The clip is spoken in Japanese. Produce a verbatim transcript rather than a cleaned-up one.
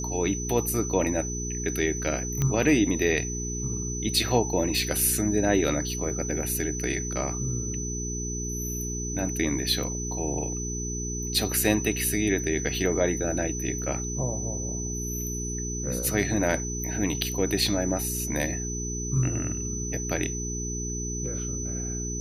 こう一方通行になるというか、うん、悪い意味で一方向にしか進んでないような聞こえ方がするというか、うん、なんと言うんでしょう、こう直線的すぎるというか広がりがないというか、うん、そういう風な風に聞こえてしまいますね、うんうん、やっぱりですね。